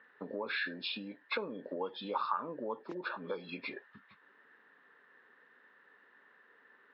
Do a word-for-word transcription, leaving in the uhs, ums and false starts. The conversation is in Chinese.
战国时期郑国及韩国都城的遗址。